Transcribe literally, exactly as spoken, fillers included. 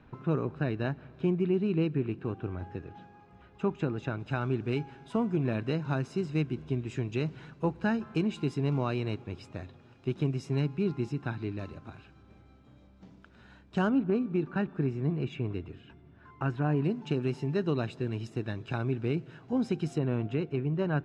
Doktor Oktay da kendileriyle birlikte oturmaktadır. Çok çalışan Kamil Bey son günlerde halsiz ve bitkin düşünce Oktay eniştesini muayene etmek ister ve kendisine bir dizi tahliller yapar. Kamil Bey bir kalp krizinin eşiğindedir. Azrail'in çevresinde dolaştığını hisseden Kamil Bey on sekiz sene önce evinden